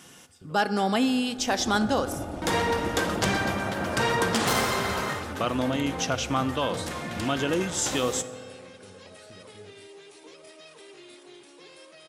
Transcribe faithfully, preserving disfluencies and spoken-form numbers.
برنامه چشمانداز برنامه چشمانداز مجله سیاسی